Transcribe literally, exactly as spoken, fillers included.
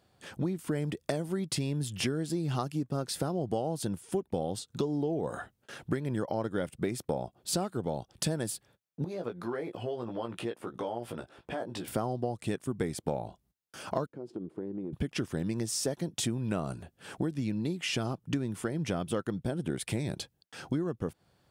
We've framed every team's jersey, hockey pucks, foul balls, and footballs galore. Bring in your autographed baseball, soccer ball, tennis. We have a great hole-in-one kit for golf and a patented foul ball kit for baseball. Our custom framing and picture framing is second to none. We're the unique shop doing frame jobs our competitors can't. We're a prof